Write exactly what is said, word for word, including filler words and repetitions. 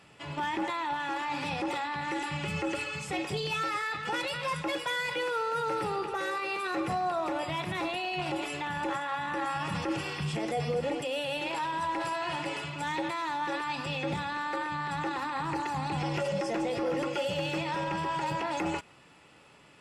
बनवा है ना सखिया फरकत बारू माया मोर नैना सदगुरु के बनवा है ना सदगुरु के